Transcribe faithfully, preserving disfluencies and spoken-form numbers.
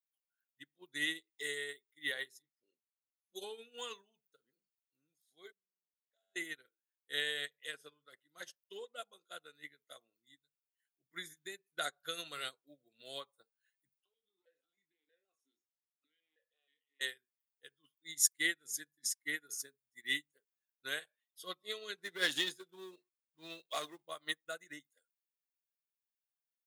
de poder é, criar esse fundo. Foi uma luta, viu? Não foi brincadeira é, essa luta aqui, mas toda a bancada negra estava unida. O presidente da Câmara, Hugo Mota, e todas as lideranças é, é, é do esquerda, centro-esquerda, centro-direita, né? Só tinha uma divergência do, do agrupamento da direita.